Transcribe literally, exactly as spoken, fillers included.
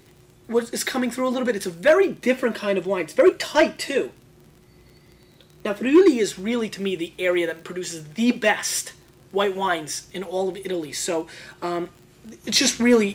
what is coming through a little bit. It's a very different kind of wine. It's very tight, too. Now, Friuli is really, to me, the area that produces the best white wines in all of Italy. So, um, it's just really